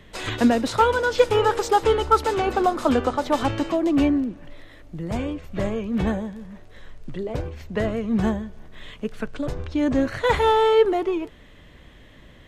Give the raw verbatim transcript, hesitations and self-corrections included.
En mij beschouwen als je eeuwige slavin. Ik was mijn leven lang gelukkig als jouw hart de koningin. Blijf bij me, blijf bij me. Ik verklap je de geheimen die ik...